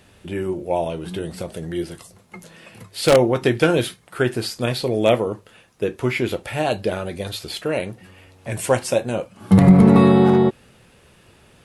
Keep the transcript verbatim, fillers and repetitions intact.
do while I was doing something musical. So what they've done is create this nice little lever that pushes a pad down against the string and frets that note.